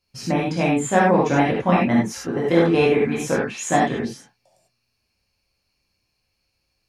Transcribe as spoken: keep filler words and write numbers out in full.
maintains several joint appointments with affiliated research centers.